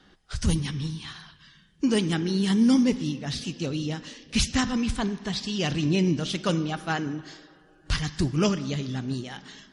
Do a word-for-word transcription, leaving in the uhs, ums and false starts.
Dueña mía, dueña mía, no me digas si te oía que estaba mi fantasía riñéndose con mi afán para tu gloria y la mía,